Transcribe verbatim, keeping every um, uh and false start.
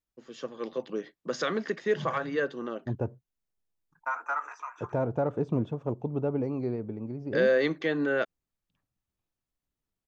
وفي الشفق القطبي، بس عملت كثير فعاليات هناك. انت تعرف اسم الشفق تعرف تعرف اسم الشفق القطبي ده بالإنجلي... بالانجليزي ايه؟ آه يمكن